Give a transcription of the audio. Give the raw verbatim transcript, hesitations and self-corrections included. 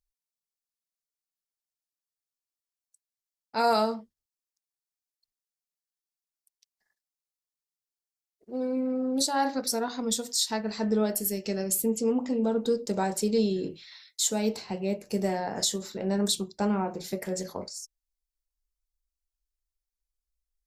اه. مم، مش عارفة بصراحة، ما شفتش حاجة لحد دلوقتي زي كده، بس انتي ممكن برضو تبعتيلي شوية حاجات كده اشوف، لان انا مش مقتنعة بالفكرة دي خالص.